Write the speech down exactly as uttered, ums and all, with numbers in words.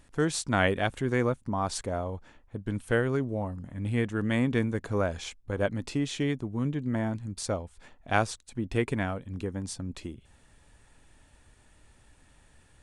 First night after they left Moscow had been fairly warm, and he had remained in the caleche, but at Mytishy the wounded man himself asked to be taken out and given some tea.